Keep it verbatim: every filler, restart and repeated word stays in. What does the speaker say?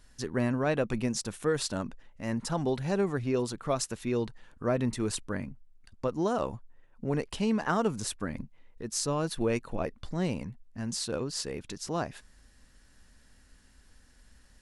It ran right up against a fir stump and tumbled head over heels across the field right into a spring. But lo, when it came out of the spring, it saw its way quite plain, and so saved its life.